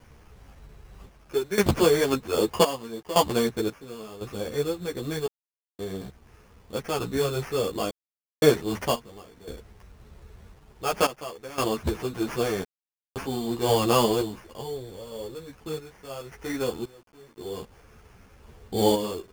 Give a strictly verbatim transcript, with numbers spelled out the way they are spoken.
Cause this put him a confidence, confidence to the film and say, hey, let's make a nigga and let's try to build this up. Like, this was talking like that. Not trying to talk down on shit, I'm just saying, that's what was going on. It was, oh, uh, let me clear this side of the street up real quick, or, or